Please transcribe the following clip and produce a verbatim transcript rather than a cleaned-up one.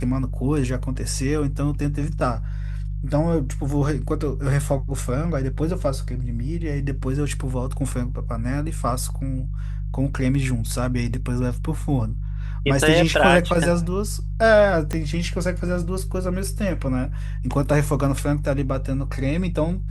queimando coisa, já aconteceu, então eu tento evitar. Então eu, tipo, vou, re- enquanto eu, eu refogo o frango, aí depois eu faço o creme de milho, e aí depois eu, tipo, volto com o frango pra panela e faço com, com o creme junto, sabe? Aí depois eu levo pro forno. Mas Isso tem aí é gente que consegue fazer prática. as duas. É, tem gente que consegue fazer as duas coisas ao mesmo tempo, né? Enquanto tá refogando o frango, tá ali batendo o creme, então